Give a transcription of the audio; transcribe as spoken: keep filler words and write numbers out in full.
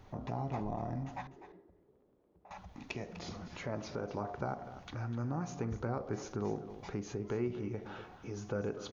a data line gets transferred like that. And the nice thing about this little P C B here is that it's